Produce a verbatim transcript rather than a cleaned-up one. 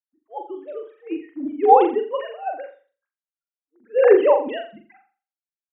Posso ter feito milhões de toneladas. Grande aumento.